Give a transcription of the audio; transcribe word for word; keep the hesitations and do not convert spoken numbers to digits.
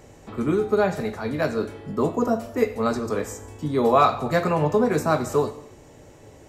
グループ会社に限らず、どこだって同じことです。企業は顧客の求めるサービスを